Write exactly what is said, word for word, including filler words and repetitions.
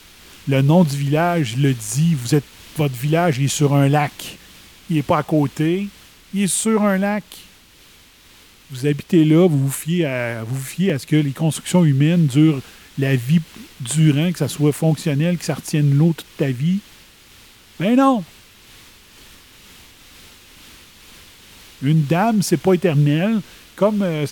Le nom du village le dit. Vous êtes, votre village est sur un lac. Il n'est pas à côté. Il est sur un lac. Vous habitez là, vous vous fiez à, vous vous fiez à ce que les constructions humaines durent la vie durant, que ça soit fonctionnel, que ça retienne l'eau toute ta vie. Ben non! Une dame, c'est pas éternel. Comme euh,